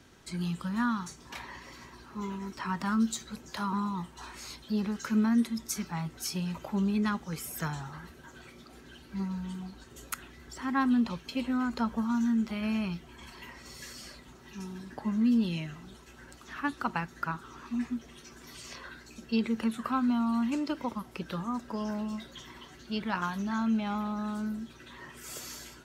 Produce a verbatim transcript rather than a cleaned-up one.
중이고요. 어, 다다음 주부터 일을 그만둘지 말지 고민하고 있어요. 음, 사람은 더 필요하다고 하는데 음, 고민이에요. 할까 말까. 일을 계속하면 힘들 것 같기도 하고 일을 안 하면